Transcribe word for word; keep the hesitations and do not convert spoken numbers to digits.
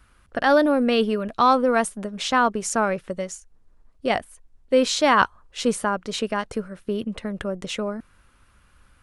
But Eleanor Mayhew and all the rest of them shall be sorry for this. Yes, they shall, she sobbed as she got to her feet and turned toward the shore.